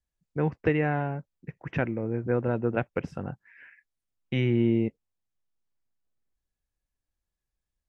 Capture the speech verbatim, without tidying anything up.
me gustaría escucharlo desde otras, de otras personas. Y